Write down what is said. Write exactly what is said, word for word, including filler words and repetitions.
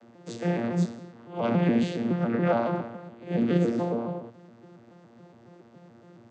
stands one nation under God, indivisible,